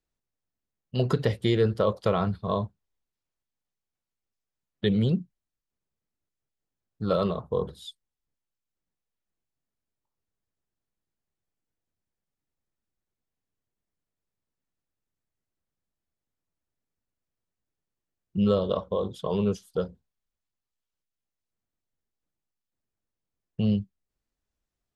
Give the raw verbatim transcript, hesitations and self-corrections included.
ممكن تحكي لي انت اكتر عنها؟ اه. لمين؟ لا لا خالص. لا لا خالص، عمري ما شفتها. مم.